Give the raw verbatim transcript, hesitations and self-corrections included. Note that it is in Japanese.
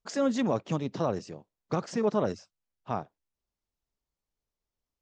学生のジムは基本的にタダですよ。学生はタダです。はい。